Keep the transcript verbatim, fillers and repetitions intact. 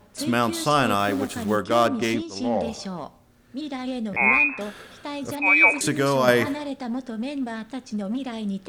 It's Mount Sinai, which is where God gave the law. Years ago, I